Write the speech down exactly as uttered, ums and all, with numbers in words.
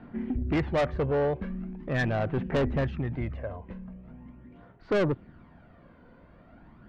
Be flexible, and uh, just pay attention to detail. So the